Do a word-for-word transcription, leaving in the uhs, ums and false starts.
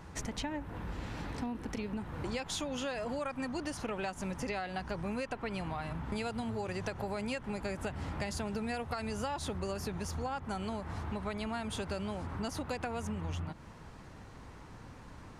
Вистачає, тому потрібно. Якщо вже город не буде справлятися матеріально, как бы, ми це розуміємо. Ні в одному місті такого немає. Ми, звісно, двома руками за, щоб було все безплатно, але ми розуміємо, що це, ну, наскільки це можливо.